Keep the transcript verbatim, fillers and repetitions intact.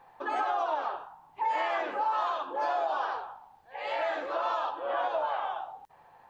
Noah! Hands off Noah! Hands off Noah!